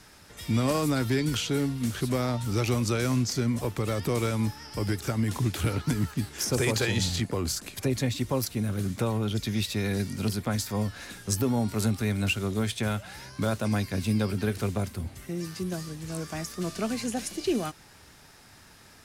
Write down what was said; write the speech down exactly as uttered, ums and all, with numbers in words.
No, największym chyba zarządzającym operatorem obiektami kulturalnymi w tej części Polski. W tej części Polski nawet. To rzeczywiście, drodzy Państwo, z dumą prezentujemy naszego gościa, Beata Majka. Dzień dobry, dyrektor Bartu. Dzień dobry, dzień dobry Państwu. No trochę się zawstydziłam.